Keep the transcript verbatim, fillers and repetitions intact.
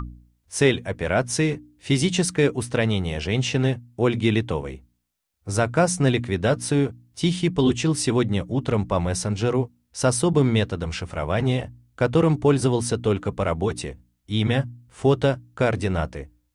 Цель операции – физическое устранение женщины Ольги Литовой. Заказ на ликвидацию Тихий получил сегодня утром по мессенджеру с особым методом шифрования, которым пользовался только по работе: имя, фото, координаты,